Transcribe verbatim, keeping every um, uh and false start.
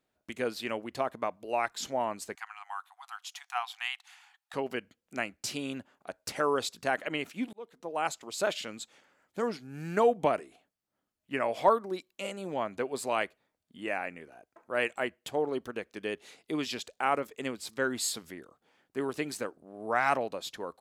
because, you know, we talk about black swans that come into the market, whether it's two thousand eight, COVID nineteen, a terrorist attack. I mean, if you look at the last recessions, there was nobody, you know, hardly anyone that was like, yeah, I knew that, right? I totally predicted it. It was just out of, and it was very severe. They were things that rattled us to our